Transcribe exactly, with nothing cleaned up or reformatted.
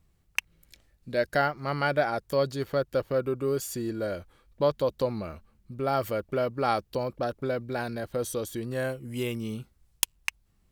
Ɖeka mama ɖe atɔdzi ƒe teƒeɖoɖo si le kpɔtɔtɔ me blaeve kple blaatɔ̃ kpakple blaene ƒe susuewo nye wuienyi.